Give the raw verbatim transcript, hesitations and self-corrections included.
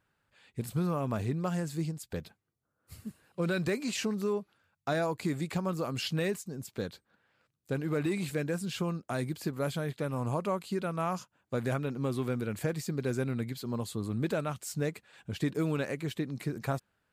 Jetzt müssen wir mal hinmachen, jetzt will ich ins Bett. Und dann denke ich schon so, ah ja, okay, wie kann man so am schnellsten ins Bett? Dann überlege ich währenddessen schon, ah, gibt's hier wahrscheinlich gleich noch einen Hotdog hier danach, weil wir haben dann immer so, wenn wir dann fertig sind mit der Sendung, dann gibt's immer noch so, so einen Mitternachtssnack, da steht irgendwo in der Ecke, steht ein Kasten